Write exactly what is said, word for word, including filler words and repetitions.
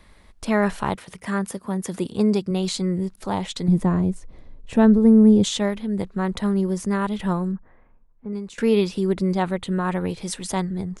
Terrified for the consequence of the indignation that flashed in his eyes, tremblingly assured him that Montoni was not at home, and entreated he would endeavour to moderate his resentment.